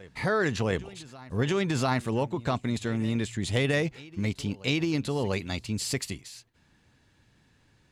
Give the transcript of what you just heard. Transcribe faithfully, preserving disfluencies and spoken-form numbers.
Heritage labels, originally designed for local companies during the industry's heyday from eighteen eighty until the late nineteen sixties.